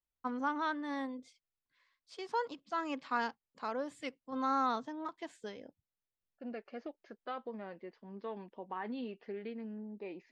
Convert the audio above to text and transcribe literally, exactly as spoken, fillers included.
감상하는 시- 시선 입장이 다, 다를 수 있구나 생각했어요. 근데 계속 듣다 보면 이제 점점 더 많이 들리는 게 있을